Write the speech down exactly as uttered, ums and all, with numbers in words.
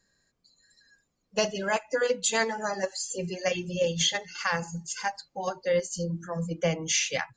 The Directorate General of Civil Aviation has its headquarters in Providencia.